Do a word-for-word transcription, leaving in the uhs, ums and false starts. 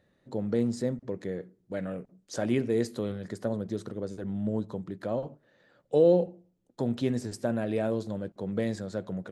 convencen, porque, bueno, salir de esto en el que estamos metidos creo que va a ser muy complicado, o con quienes están aliados no me convencen, o sea, como que